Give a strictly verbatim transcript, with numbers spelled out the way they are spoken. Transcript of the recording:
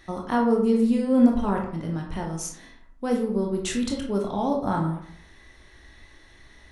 I will give you an apartment in my palace, where you will be treated with all honor.